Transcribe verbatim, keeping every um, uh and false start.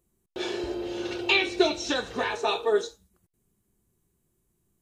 Ants don't serve grasshoppers!